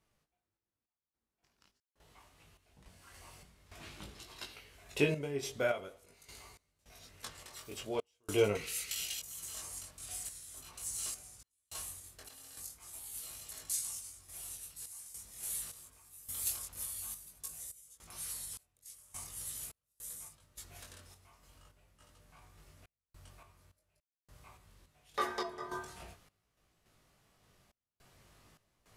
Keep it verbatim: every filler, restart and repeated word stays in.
Tin-based Babbitt. It's what's for dinner.